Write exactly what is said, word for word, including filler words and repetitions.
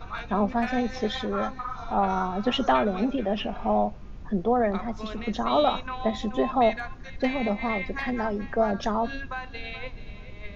然后发现其实，呃，就是到年底的时候，很多人他其实不招了，但是最后最后的话，我就看到一个招